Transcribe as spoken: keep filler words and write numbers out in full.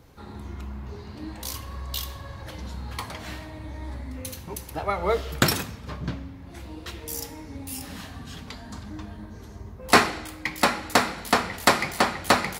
Oh, that won't work.